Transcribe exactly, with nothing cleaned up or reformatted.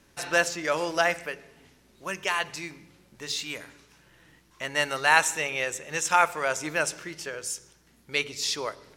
God's blessed you your whole life, but what did God do this year? And then the last thing is, and it's hard for us, even as preachers, make it short.